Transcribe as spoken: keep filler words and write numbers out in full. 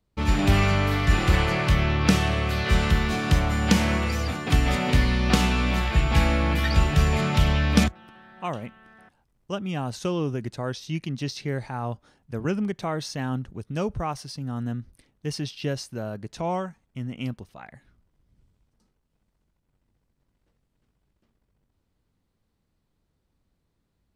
All right, let me uh, solo the guitars so you can just hear how the rhythm guitars sound with no processing on them. This is just the guitar and the amplifier.